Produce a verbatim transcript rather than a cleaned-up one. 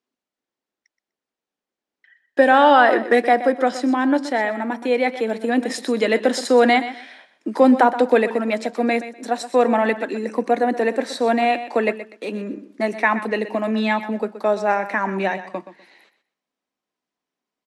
Però, ehm, perché poi il prossimo anno c'è una materia che praticamente studia le persone in contatto con l'economia, cioè come trasformano le p il comportamento delle persone con le ehm, nel campo dell'economia o comunque cosa cambia, ecco.